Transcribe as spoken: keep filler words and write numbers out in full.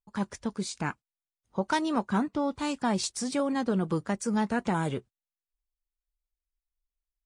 獲得した。他にも関東大会出場などの部活が多々ある。